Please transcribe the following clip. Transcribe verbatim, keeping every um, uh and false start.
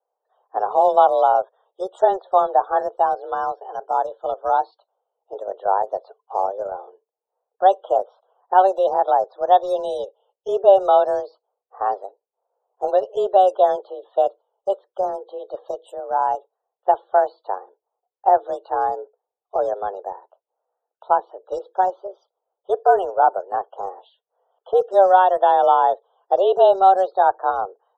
and a whole lot of love, you transformed a hundred thousand miles and a body full of rust into a drive that's all your own. Brake kits, L E D headlights, whatever you need, eBay Motors has it. And with eBay Guaranteed Fit, it's guaranteed to fit your ride the first time, every time, or your money back. Plus, at these prices, you're burning rubber, not cash. Keep your ride or die alive at ebay motors dot com.